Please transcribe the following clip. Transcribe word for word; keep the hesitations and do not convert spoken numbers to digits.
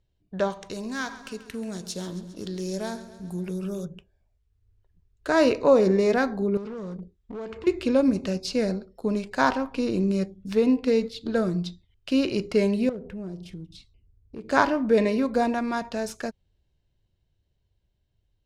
dok ingak ki tung acam i lira Gulu road. Ka i-o i lira Gulu road wot ki kilomita acel kun ikato ki inget Vintage Lounge ki iteng yo tung acuc. Ikato bene Uganda Martyr's